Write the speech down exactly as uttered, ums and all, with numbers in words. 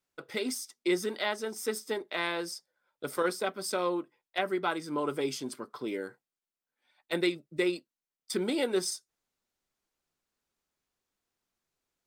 the pace isn't as insistent as the first episode. Everybody's motivations were clear. And they, they, to me in this,